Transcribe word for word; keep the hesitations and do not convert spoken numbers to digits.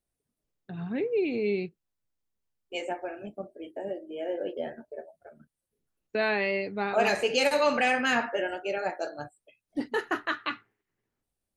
Ay, Y esas fueron mis compritas del día de hoy, ya no quiero comprar más. o sea, eh, va, Bueno, va. sí quiero comprar más, pero no quiero gastar más.